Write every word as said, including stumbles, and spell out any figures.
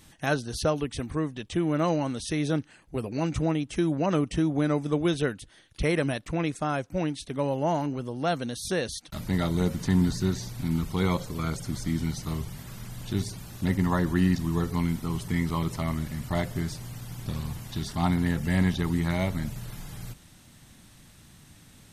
as the Celtics improved to two and oh on the season with a one twenty-two one oh two win over the Wizards. Tatum had twenty-five points to go along with eleven assists. I think I led the team in assists in the playoffs the last two seasons, so just making the right reads. We work on those things all the time in, in practice, so just finding the advantage that we have and